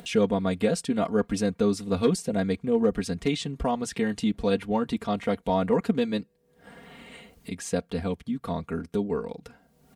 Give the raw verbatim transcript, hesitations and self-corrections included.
show by my guests do not represent those of the host, and I make no representation, promise, guarantee, pledge, warranty, contract, bond, or commitment except to help you conquer the world.